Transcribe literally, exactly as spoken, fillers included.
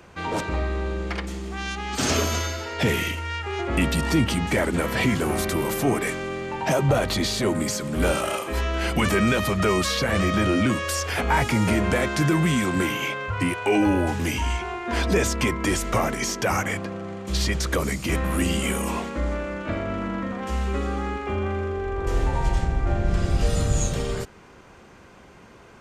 Hey, if you think you've got enough halos to afford it, how about you show me some love? With enough of those shiny little loops, I can get back to the real me, the old me. Let's get this party started. Shit's gonna get real.